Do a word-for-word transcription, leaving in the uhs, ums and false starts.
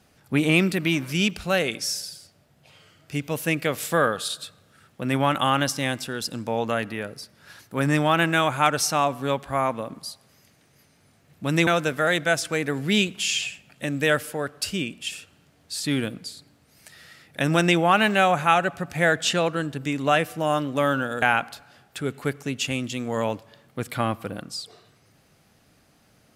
We aim to be the place people think of first when they want honest answers and bold ideas, when they want to know how to solve real problems, when they know the very best way to reach and therefore teach students, and when they want to know how to prepare children to be lifelong learners, adapt to a quickly changing world with confidence.